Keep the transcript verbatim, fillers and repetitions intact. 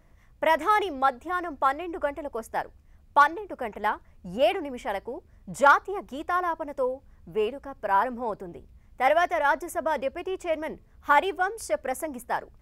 ప్రధాని మధ్యాహ్నం పన్నెండు గంటలకు వస్తారు. పన్నెండు గంటల ఏడు నిమిషాలకు జాతీయ గీతాలాపనతో వేడుక ప్రారంభమవుతుంది. తర్వాత రాజ్యసభ డిప్యూటీ చైర్మన్ హరివంశ్ ప్రసంగిస్తారు.